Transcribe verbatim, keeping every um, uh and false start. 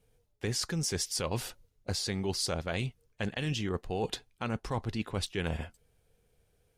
This consists of a single survey, an energy report, and a property questionnaire.